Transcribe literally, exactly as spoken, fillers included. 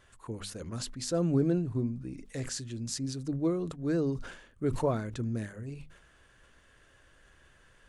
Of course, there must be some women whom the exigencies of the world will require to marry.